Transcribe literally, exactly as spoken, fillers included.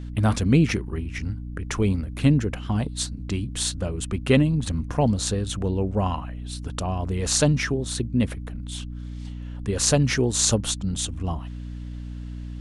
In that immediate region, between the kindred heights and deeps, those beginnings and promises will arise that are the essential significance, the essential substance of life.